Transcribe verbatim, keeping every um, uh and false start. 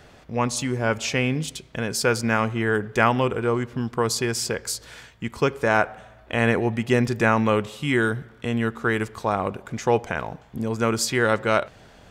Once you have changed, and it says now here, download Adobe Premiere Pro C S six, you click that, and it will begin to download here in your Creative Cloud control panel. And you'll notice here I've got